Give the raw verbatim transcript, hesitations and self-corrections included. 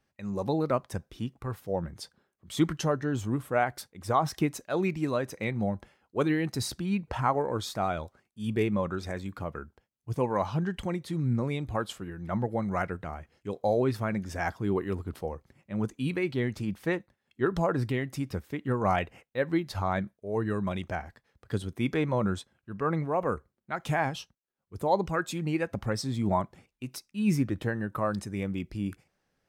and level it up to peak performance. From superchargers, roof racks, exhaust kits, L E D lights, and more, whether you're into speed, power, or style, eBay Motors has you covered. With over one hundred twenty-two million parts for your number one ride or die, you'll always find exactly what you're looking for. And with eBay Guaranteed Fit, your part is guaranteed to fit your ride every time or your money back. Because with eBay Motors, you're burning rubber, not cash. With all the parts you need at the prices you want, it's easy to turn your car into the M V P